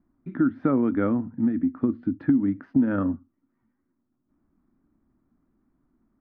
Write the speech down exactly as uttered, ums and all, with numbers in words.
A week or so ago, it may be close to two weeks now,